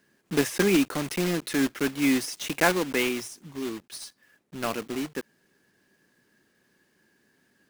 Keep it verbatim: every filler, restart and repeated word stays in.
The three continued to produce Chicago-based groups, notably the